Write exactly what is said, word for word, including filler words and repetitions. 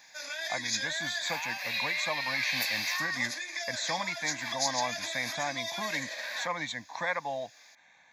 I mean, this is such a, a great celebration and tribute, and so many things are going on at the same time, including some of these incredible